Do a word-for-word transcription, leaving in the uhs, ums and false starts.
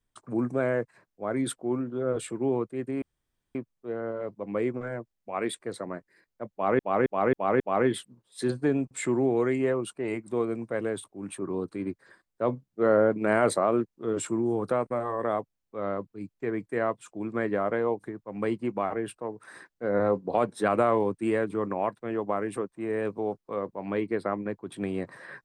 School में हमारी school जो शुरू होती थी अ, बम्बई में बारिश के समय। अब बारिश बारिश बारिश बारिश बारिश जिस दिन शुरू हो रही है उसके एक दो दिन पहले स्कूल शुरू होती थी। तब अ, नया साल अ, शुरू होता था और आप अ, भीगते भीगते आप स्कूल में जा रहे हो कि बम्बई की बारिश तो अ, बहुत ज़्यादा होती है। जो नॉर्थ में जो बारिश होती है वो अ, बम्बई के सामने कुछ नहीं है।